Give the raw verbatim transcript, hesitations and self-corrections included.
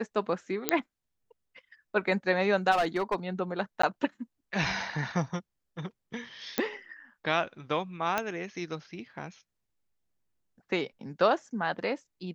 esto posible? Porque entre medio andaba yo comiéndome las tartas. Ca- Dos madres y dos hijas. Sí, dos madres y